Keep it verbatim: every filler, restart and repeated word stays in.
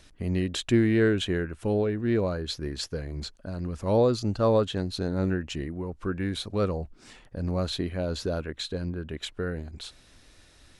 He needs two years here to fully realize these things, and with all his intelligence and energy will produce little unless he has that extended experience.